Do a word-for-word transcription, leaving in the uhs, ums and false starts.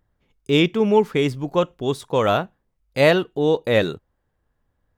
এইটো মোৰ ফেইচবুকত পোষ্ট কৰা এল. ও. এল